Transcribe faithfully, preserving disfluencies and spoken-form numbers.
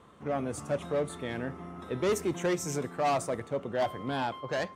Put it on this touch probe scanner. It basically traces it across like a topographic map. Okay.